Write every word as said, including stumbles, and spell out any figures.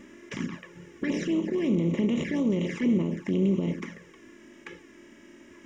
Mae Llyn Gwyn yn cynrychioli'r thema diniwed.